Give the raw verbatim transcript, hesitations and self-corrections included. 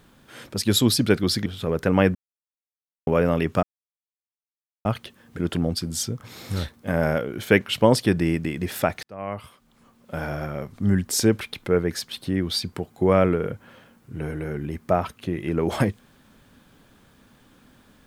Parce que ça aussi, peut-être aussi que ça va tellement être... On va aller dans les parcs, mais là, tout le monde s'est dit ça. Ouais. Euh, fait que je pense qu'il y a des, des, des facteurs euh, multiples qui peuvent expliquer aussi pourquoi le, le, le, les parcs et, et le white